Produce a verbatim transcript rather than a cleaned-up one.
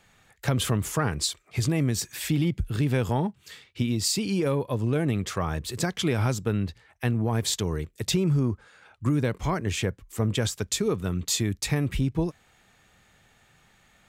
comes from France. His name is Philippe Riveron. He is C E O of Learning Tribes. It's actually a husband and wife story, a team who grew their partnership from just the two of them to ten people.